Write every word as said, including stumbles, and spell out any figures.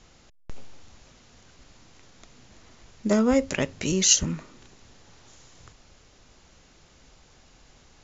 давай пропишем